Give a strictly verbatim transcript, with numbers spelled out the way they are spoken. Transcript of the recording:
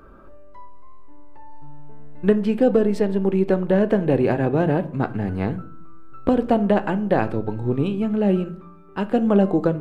Dan jika barisan semut hitam datang dari arah barat, maknanya pertanda Anda atau penghuni yang lain akan melakukan